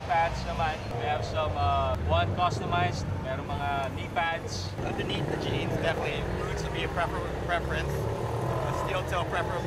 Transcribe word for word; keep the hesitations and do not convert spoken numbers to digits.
Pads naman, we have some uh, one customized, meron mga knee pads. Underneath the jeans, definitely boots would be a prefer preference. A steel toe preferably.